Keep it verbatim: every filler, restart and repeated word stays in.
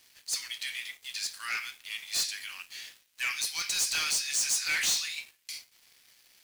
So what you do, you, you just grab it and you stick it on. Now this, what this does is this actually